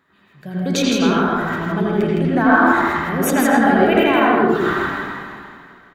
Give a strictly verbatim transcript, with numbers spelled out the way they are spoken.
గండు చీమ మమ్మల్ని తింటుందా? అనవసరంగా భయపెట్టావు.